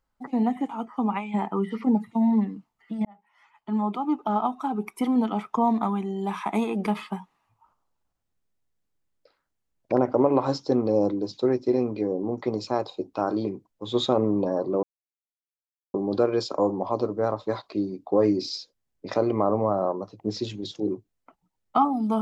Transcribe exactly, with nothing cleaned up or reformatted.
ممكن الناس يتعاطفوا معاها أو يشوفوا نفسهم فيها. الموضوع بيبقى أوقع بكتير من الأرقام أو الحقائق الجافة. أنا كمان لاحظت إن الستوري تيلينج ممكن يساعد في التعليم، خصوصا لو المدرس أو المحاضر بيعرف يحكي كويس، يخلي المعلومة ما تتنسيش بسهولة. اه والله.